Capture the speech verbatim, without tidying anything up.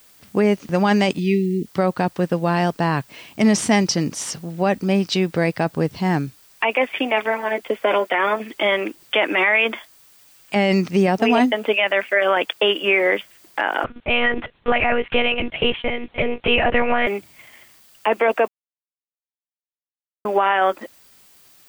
with the one that you broke up with a while back. In a sentence, what made you break up with him? I guess he never wanted to settle down and get married. And the other we one? We had been together for like eight years. Um, and like I was getting impatient. And the other one, I broke up wild.